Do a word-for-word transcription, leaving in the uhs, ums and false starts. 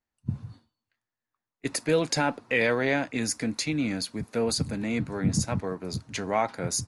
Its built-up area is continuous with those of the neighbouring suburb of Gerakas.